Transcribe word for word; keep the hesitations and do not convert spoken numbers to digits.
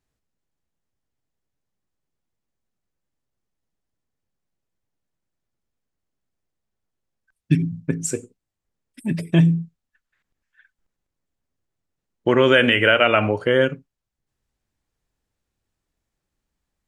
Sí. Puro denigrar a la mujer.